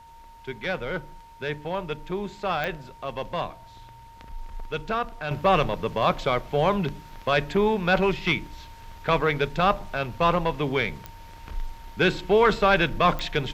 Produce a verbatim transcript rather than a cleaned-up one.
Together, they form the two sides of a box. The top and bottom of the box are formed by two metal sheets covering the top and bottom of the wing. This four-sided box construction